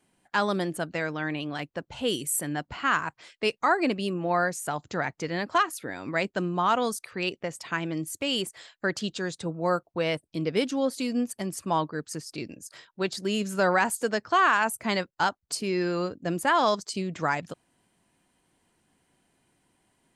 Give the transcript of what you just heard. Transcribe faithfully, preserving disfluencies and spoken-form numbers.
elements of their learning, like the pace and the path, they are going to be more self-directed in a classroom, right? The models create this time and space for teachers to work with individual students and small groups of students, which leaves the rest of the class kind of up to themselves to drive the